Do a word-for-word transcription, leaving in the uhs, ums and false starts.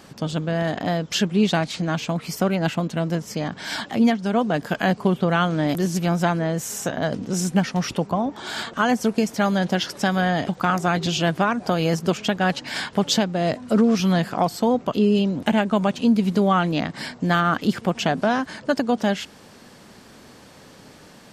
to żeby przybliżać naszą historię, naszą tradycję i nasz dorobek kulturalny związany z, z naszą sztuką, ale z drugiej strony też chcemy pokazać, że warto jest dostrzegać potrzeby różnych osób i reagować indywidualnie na ich potrzeby, dlatego też